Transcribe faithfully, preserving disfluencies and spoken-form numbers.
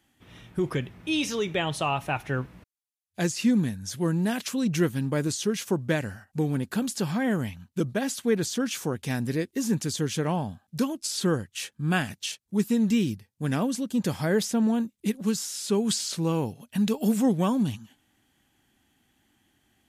who could easily bounce off after... As humans, we're naturally driven by the search for better. But when it comes to hiring, the best way to search for a candidate isn't to search at all. Don't search, match with Indeed. When I was looking to hire someone, it was so slow and overwhelming.